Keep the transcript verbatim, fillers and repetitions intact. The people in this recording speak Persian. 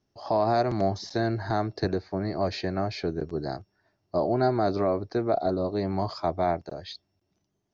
با خواهر محسن هم تلفنی آشنا شده بودم و اونم از رابطه و علاقه ما خبر داشت.